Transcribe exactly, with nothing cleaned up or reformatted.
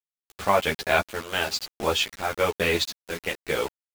project after Mist was Chicago-based the get-go.